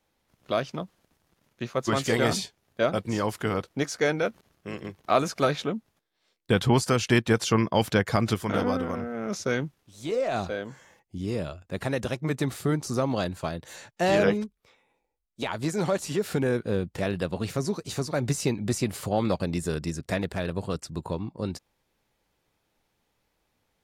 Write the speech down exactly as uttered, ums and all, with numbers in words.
Gleich noch? Wie vor zwanzig Jahren? Ja? Hat nie aufgehört. Nichts geändert? Mhm. Alles gleich schlimm? Der Toaster steht jetzt schon auf der Kante von der Badewanne. Uh, same. Yeah. Same. Yeah. Da kann der Dreck mit dem Föhn zusammen reinfallen. Ähm, ja, wir sind heute hier für eine äh, Perle der Woche. Ich versuche ich versuche ein bisschen, ein bisschen Form noch in diese, diese kleine Perle der Woche zu bekommen. Und